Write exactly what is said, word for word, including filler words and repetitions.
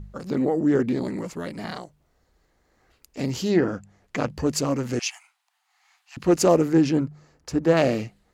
than what we are dealing with right now. And here, God puts out a vision. He puts out a vision today